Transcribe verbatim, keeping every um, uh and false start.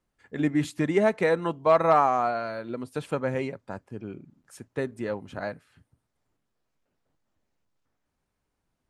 اللي بيشتريها كأنه اتبرع لمستشفى بهية بتاعت الستات دي، او مش عارف.